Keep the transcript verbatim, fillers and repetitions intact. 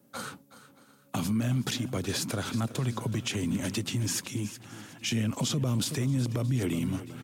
A v mém případě strach natolik obyčejný a dětinský, že jen osobám stejně zbabělým